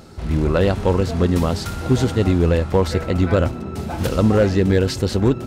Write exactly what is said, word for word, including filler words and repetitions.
di wilayah Polres Banyumas, khususnya di wilayah Polsek Aji Barang. Dalam razia miras tersebut,